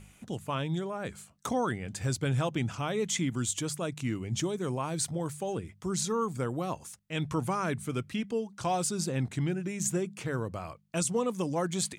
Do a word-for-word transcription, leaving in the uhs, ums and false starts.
Simplifying your life. Corient has been helping high achievers just like you enjoy their lives more fully, preserve their wealth, and provide for the people, causes, and communities they care about. As one of the largest